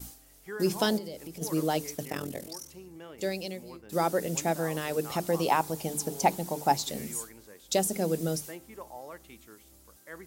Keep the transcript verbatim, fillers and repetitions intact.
We funded it because we liked the founders. During interviews, Robert and Trevor and I would pepper the applicants with technical questions. Jessica would most... Thank you to all our teachers for everything.